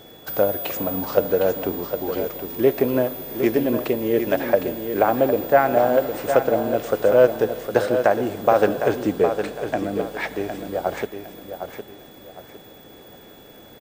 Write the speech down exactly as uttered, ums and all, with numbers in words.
اختار كيف ما المخدرات وغيره. لكن في ظل امكانياتنا الحاليه العمل نتاعنا في فتره من الفترات دخلت عليه بعض الارتباك امام الاحداث اللي عرفتها